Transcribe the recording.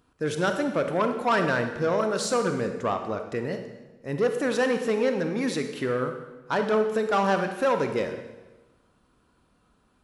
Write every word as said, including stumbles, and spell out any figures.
There's nothing but one quinine pill and a soda mint drop left in it, and if there's anything in the music cure, I don't think I'll have it filled again.